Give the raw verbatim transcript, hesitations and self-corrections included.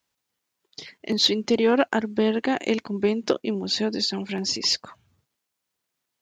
En su interior alberga el convento y museo de San Francisco.